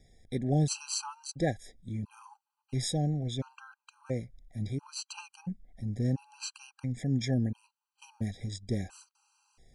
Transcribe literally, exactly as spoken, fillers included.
It was his son's death, you know. His son was under way, and he was taken, and then, escaping from Germany, he met his death.